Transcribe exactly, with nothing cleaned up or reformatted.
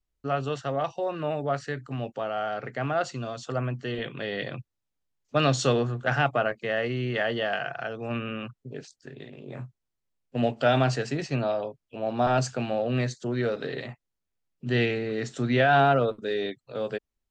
las dos abajo, no va a ser como para recámara, sino solamente, eh, bueno, so- ajá, para que ahí haya algún, este, como camas y así, sino como más como un estudio de, de estudiar o de,